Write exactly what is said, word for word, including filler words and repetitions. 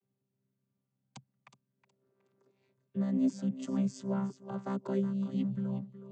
Nani su choice wa, afakai iblo.